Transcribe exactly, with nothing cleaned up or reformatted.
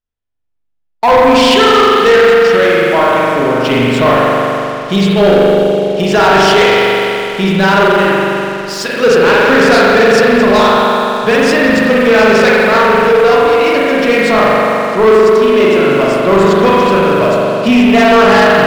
Are we sure there's a trade market for James Harden? He's old. He's out of shape. He's not a winner. Listen, I criticize Ben Simmons a lot. Ben Simmons couldn't get out of the second round with Philadelphia. Neither could James Harden. Throws his teammates under the bus. Throws his coaches under the bus. He's never had